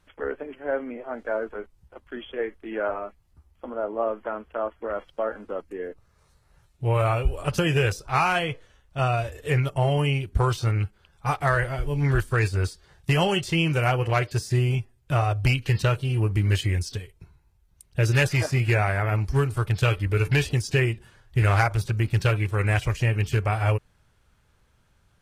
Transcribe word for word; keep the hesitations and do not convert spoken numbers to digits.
for thanks for having me on, guys. I appreciate the uh, some of that love down south for our Spartans up here. Well, uh, I'll tell you this. I uh, am the only person I, – all right, let me rephrase this. The only team that I would like to see uh, beat Kentucky would be Michigan State. As an S E C guy, I'm rooting for Kentucky. But if Michigan State, you know, happens to beat Kentucky for a national championship, I, I would